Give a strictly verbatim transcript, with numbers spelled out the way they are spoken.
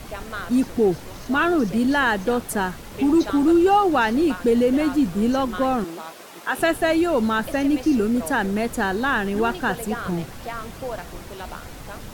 ipò márùndínláàádọ́ta kùrukùru yóò wà ní ìpele méjìdínlọ́gọ́rùn-ún. Afẹ́fẹ́ yóò máa fẹ́ ní kìlómítà mẹ́ta láàrin wákàtí kan.